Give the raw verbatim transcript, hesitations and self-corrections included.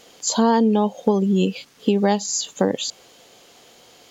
Ta Nochhuilligh, he rests first.